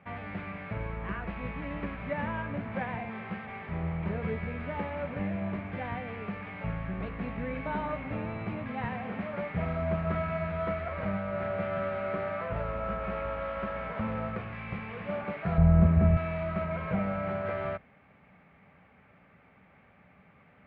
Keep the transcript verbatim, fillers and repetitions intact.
I'll give you diamonds bright, everything that will excite, to make you dream of me at night.